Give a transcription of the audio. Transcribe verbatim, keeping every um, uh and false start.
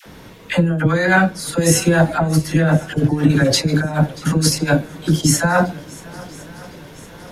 En Noruega, Suecia, Austria, República Checa, Rusia y quizá